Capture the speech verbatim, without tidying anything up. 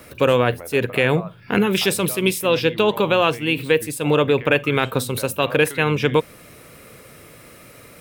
podporovať cirkev. A navyše som si myslel, že toľko veľa zlých vecí som urobil predtým, ako som sa stal kresťanom, že Boh